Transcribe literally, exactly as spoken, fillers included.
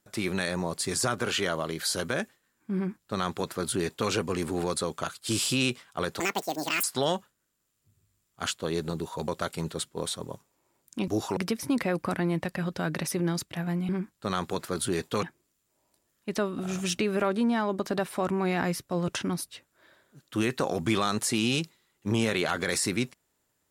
negatívne emócie zadržiavali v sebe. Mm-hmm. To nám potvrdzuje to, že boli v úvodzovkách tichí, ale to napätie v nich rastlo, až to jednoducho bol takýmto spôsobom. Buchlo. Kde vznikajú korene takéhoto agresívneho správania? To nám potvrdzuje to. Je to vždy v rodine, alebo teda formuje aj spoločnosť? Tu je to o bilancii miery agresivity.